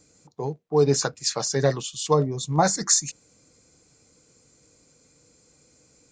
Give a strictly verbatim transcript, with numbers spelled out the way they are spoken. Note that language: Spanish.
puede satisfacer a los usuarios más exigentes